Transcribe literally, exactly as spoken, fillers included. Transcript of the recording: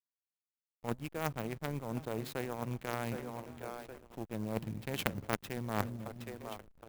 我依家喺香港仔西安街附近有停車場泊車嗎？